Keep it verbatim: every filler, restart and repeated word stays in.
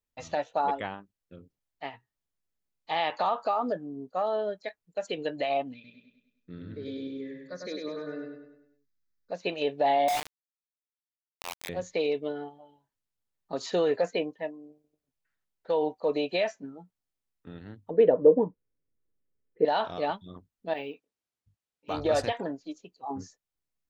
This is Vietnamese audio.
Sci-fi. Mecha. Ừ. À, à có có mình có chắc có xem Gundam này, Ừ. thì có xem có xem Eva, có Ok. xem ờ, hồi xưa thì có xem thêm cô Cody Guest nữa, Ừ. không biết đọc đúng không, thì đó thì Ờ, đó ờ. Vậy Bạn hiện có giờ xem chắc mình chỉ, chỉ còn Ừ.